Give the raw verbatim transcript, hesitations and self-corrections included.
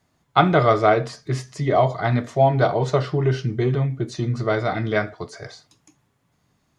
Andererseits ist sie auch eine Form der außerschulischen Bildung beziehungsweise ein Lernprozess.